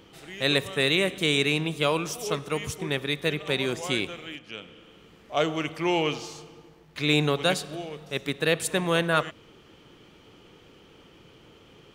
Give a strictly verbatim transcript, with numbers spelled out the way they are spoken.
Ελευθερία και ειρήνη για όλους τους ανθρώπους στην ευρύτερη περιοχή. Κλείνοντας, επιτρέψτε μου ένα